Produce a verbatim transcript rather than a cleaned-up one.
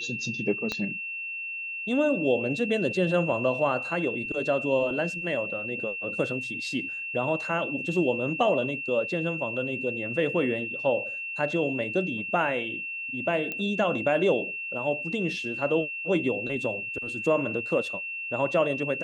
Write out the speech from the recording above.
是集体的课程？因为我们这边的健身房的话，它有一个叫做 Lancemail 的那个课程体系，然后它就是我们报了那个健身房的那个年费会员以后，它就每个礼拜礼拜一到礼拜六，然后不定时它都会有那种就是专门的课程，然后教练就会